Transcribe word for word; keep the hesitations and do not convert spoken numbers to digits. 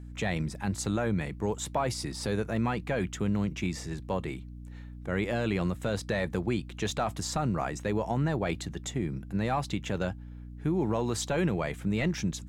James and Salome brought spices so that they might go to anoint Jesus' body. Very early on the first day of the week, just after sunrise, they were on their way to the tomb, and they asked each other, "Who will roll the stone away from the entrance of